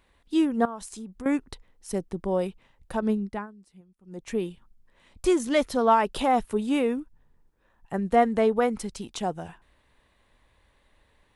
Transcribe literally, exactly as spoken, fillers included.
"You nasty brute," said the boy, coming down to him from the tree. "'Tis little I care for you." And then they went at each other.